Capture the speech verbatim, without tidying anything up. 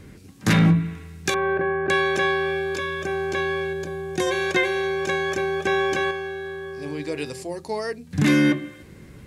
And then we go to the four chord.